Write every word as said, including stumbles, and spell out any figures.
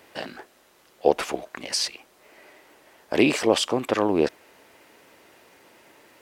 Odfúkne si. Rýchlo skontroluje